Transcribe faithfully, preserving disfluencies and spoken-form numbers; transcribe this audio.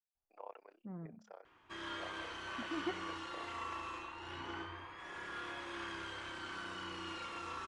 Normal हम्म। इंसान ऐसे ही करता है।